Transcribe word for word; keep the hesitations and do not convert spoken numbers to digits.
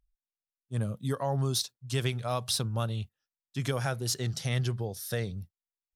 You know, you're almost giving up some money to go have this intangible thing